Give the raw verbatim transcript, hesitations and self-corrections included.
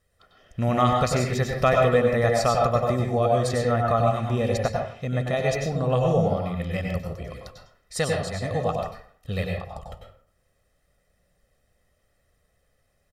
Nuo nahkasiipiset taitolentäjät saattavat viuhua öiseen aikaan ihan vierestä, emmekä edes kunnolla huomaa niiden lentokuvioita. Sellaisia ne ovat, lepakot.